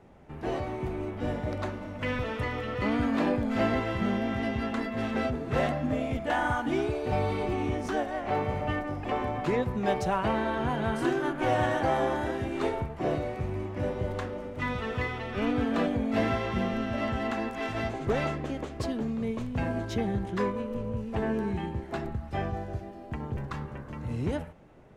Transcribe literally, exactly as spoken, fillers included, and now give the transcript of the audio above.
Let me down easy. Give me time to get on you, baby. Mm-hmm. Break it to me gently. If